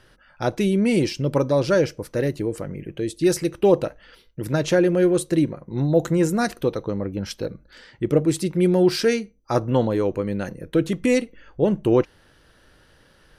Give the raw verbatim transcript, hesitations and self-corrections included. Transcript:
А ты имеешь, но продолжаешь повторять его фамилию. То есть, если кто-то в начале моего стрима мог не знать, кто такой Моргенштерн, и пропустить мимо ушей одно мое упоминание, то теперь он точно